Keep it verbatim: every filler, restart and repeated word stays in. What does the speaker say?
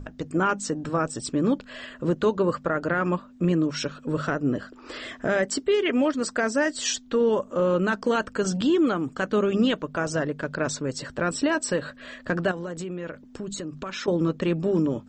пятнадцать-двадцать минут в итоговых программах минувших выходных. Теперь можно сказать, что накладка с гимном, которую не показали как раз в этих трансляциях, когда Владимир Путин пошел на трибуну